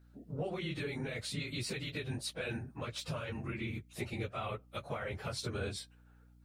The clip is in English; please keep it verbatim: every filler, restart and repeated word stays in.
what were you doing next? You, you said you didn't spend much time really thinking about acquiring customers.